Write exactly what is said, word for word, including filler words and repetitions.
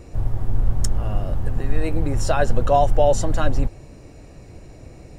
Uh, they can be the size of a golf ball, sometimes even